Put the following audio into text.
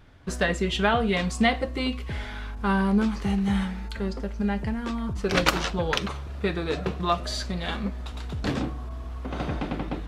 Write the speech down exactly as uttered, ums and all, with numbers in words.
Uztaisīšu vēl, ja jums nepatīk. Uh, nu, tad, uh, ko jūs darat manā kanālā? Sēdēt uz logu. Piedodiet blakus skaņām.